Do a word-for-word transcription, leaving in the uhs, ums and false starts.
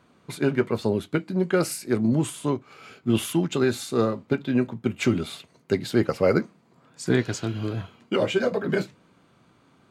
irgi profesionalus pirtininkas ir mūsų visų čianais pirtininkų pirčiulis. Taigi sveikas, Vaidai. Sveikas, Algirdai. Jo, šiandien pakalbėsiu